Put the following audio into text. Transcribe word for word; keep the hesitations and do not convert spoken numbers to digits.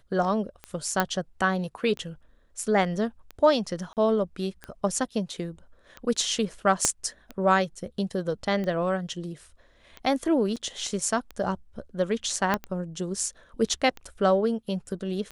long for such a tiny creature, slender, pointed hollow beak or sucking tube, which she thrust right into the tender orange leaf, and through which she sucked up the rich sap or juice which kept flowing into the leaf